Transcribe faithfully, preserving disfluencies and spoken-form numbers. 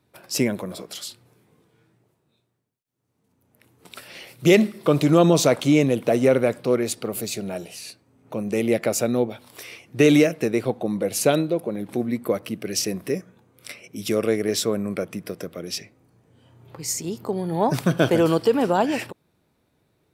Sigan con nosotros. Bien, continuamos aquí en el taller de actores profesionales con Delia Casanova. Delia, te dejo conversando con el público aquí presente y yo regreso en un ratito, ¿te parece? Pues sí, cómo no, pero no te me vayas.